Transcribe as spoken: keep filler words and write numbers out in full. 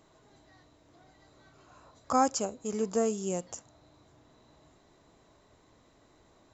катя и людоед